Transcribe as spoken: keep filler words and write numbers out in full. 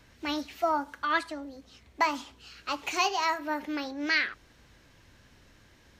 my fork also, but I cut it out of my mouth.